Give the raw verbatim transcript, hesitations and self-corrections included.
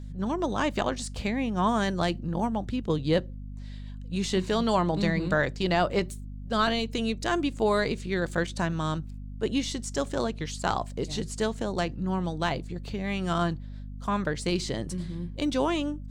normal life. Y'all are just carrying on like normal people. Yep. You should feel normal during mm-hmm. birth. You know, it's not anything you've done before if you're a first-time mom, but you should still feel like yourself. It yeah. should still feel like normal life. You're carrying on conversations, mm-hmm. enjoying